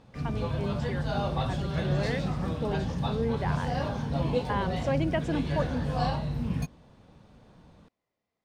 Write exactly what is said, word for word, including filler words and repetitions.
Coming into your home as a healer, going through that. Um, so I think that's an important